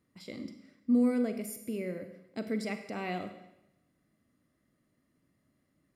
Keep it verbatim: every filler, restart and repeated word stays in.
fashioned, more like a spear, a projectile.